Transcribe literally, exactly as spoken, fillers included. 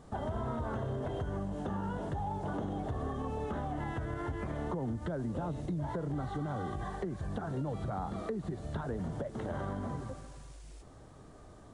Con calidad internacional, estar en otra es estar en Becker.